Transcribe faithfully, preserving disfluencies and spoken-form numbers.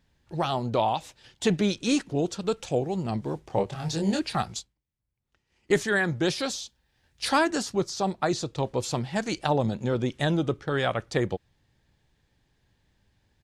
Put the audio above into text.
round off, to be equal to the total number of protons and neutrons. If you're ambitious, try this with some isotope of some heavy element near the end of the periodic table.